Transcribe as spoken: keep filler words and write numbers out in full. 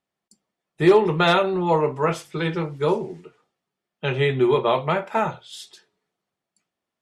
The old man wore a breastplate of gold, and he knew about my past.